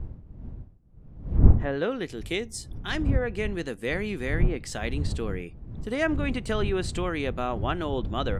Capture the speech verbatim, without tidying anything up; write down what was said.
Hello little kids, I'm here again with a very very exciting story. Today I'm going to tell you a story about one old mother